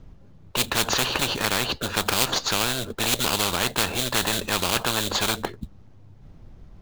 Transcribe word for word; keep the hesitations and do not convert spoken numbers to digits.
Die tatsächlich erreichten Verkaufszahlen blieben aber weiter hinter den Erwartungen zurück.